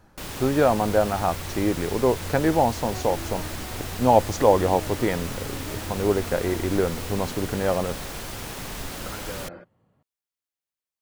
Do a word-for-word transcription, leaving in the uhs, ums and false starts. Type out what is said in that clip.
Hur gör man denna här tydlig? Och då kan det ju vara en sån sak som några förslag jag har fått in från olika i, i Lund, hur man skulle kunna göra nu.